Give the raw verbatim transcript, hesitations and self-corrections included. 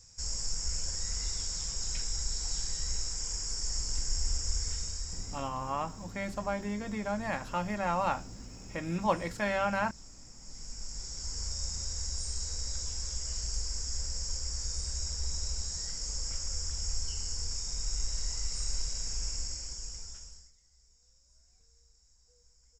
อ๋อโอเคสบายดีก็ดีแล้วเนี่ยคราวที่แล้วอ่ะเห็นผลเอ็กซเรย์แล้วนะ